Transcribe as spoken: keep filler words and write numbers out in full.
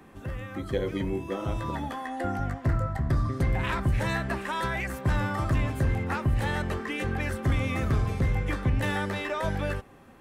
because we moved on after that. I've had the highest mountains, I've had the deepest river. You can have it all, but